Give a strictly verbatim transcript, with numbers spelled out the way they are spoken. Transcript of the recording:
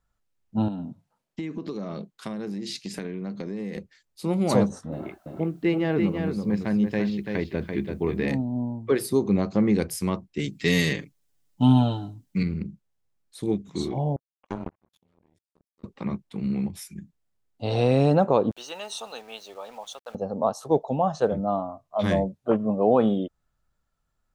うん。っていうことが必ず意識される中で、その本はやっぱり根底にあるのが娘さんに対して書いたっていうところで、やっぱりすごく中身が詰まっていて、うん。うん。すごく、だったなって思いますね。えー、なんかビジネス書のイメージが今おっしゃったみたいな、まあ、すごいコマーシャルなあの、はい、部分が多い